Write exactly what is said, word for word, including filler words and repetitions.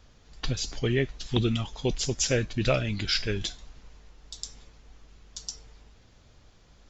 Das Projekt wurde nach kurzer Zeit wieder eingestellt.